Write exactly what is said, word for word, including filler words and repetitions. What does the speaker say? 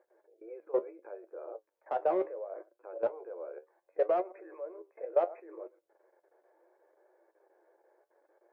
이솝이 달자, 자장대활, 자장대활, 제방필문, 제가필문.